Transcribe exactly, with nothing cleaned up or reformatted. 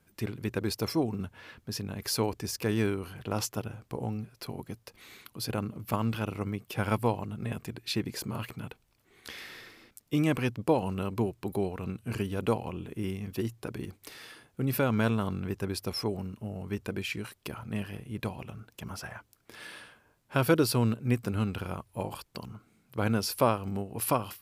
till Vitaby station med sina exotiska djur lastade på ångtåget. Och sedan vandrade de i karavan ner till Kiviks marknad. Inga-Britt Barner bor på gården Ryadal i Vitaby. Ungefär mellan Vitaby station och Vitaby kyrka nere i dalen kan man säga. Här föddes hon nittonhundraarton. Det var hennes farmor och farfar